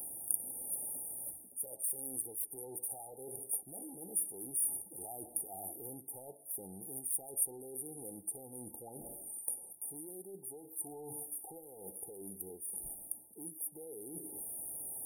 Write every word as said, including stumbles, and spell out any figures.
Vaccines are still touted. Many ministries like uh, In Touch and Insightful Living and Turning Point created virtual prayer pages. Each day,